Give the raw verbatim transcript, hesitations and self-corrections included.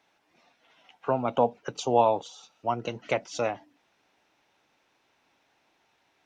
From atop its walls one can catch a